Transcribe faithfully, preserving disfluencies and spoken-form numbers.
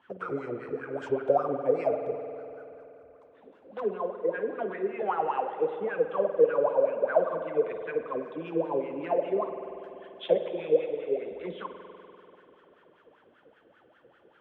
Eso